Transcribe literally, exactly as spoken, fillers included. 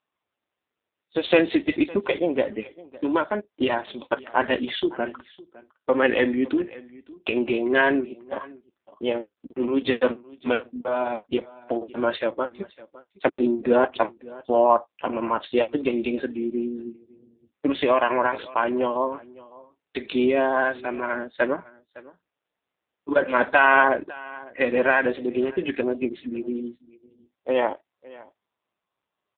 sesensitif itu kayaknya enggak deh. Cuma kan ya sempat ada isu kan pemain M U itu geng-gengan gitu. Yang dulu zaman dia sama siapa sama Lingard, sama Ford, sama Martial itu geng-geng sendiri. Terus si orang-orang Spanyol, De Gea sama sama buat mata Herrera dan sebagainya itu juga ngegeng sendiri. Ya, ya.